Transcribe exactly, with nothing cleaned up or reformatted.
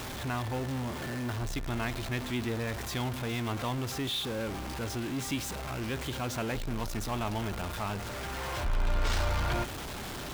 Genau, oben sieht man eigentlich nicht, wie die Reaktion von jemand anders ist. Also ist sich wirklich als ein Lächeln, was uns alle am Moment auffällt.